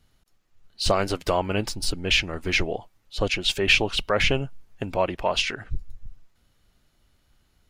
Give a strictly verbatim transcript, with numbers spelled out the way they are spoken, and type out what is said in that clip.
Signs of dominance and submission are visual, such as facial expression and body posture.